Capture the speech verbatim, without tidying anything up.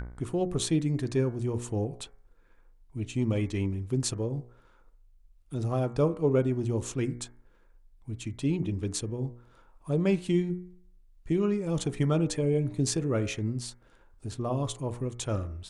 Before proceeding to deal with your fort, which you may deem invincible, as I have dealt already with your fleet, which you deemed invincible, I make you, purely out of humanitarian considerations, this last offer of terms.